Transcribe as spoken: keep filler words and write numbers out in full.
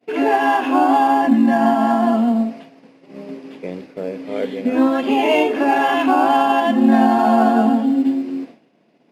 cry hard now. Can't cry hard enough. No, I can't cry hard now.